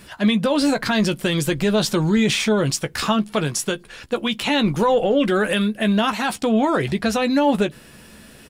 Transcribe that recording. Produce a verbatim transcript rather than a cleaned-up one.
I mean, those are the kinds of things that give us the reassurance, the confidence that, that we can grow older and, and not have to worry. Because I know that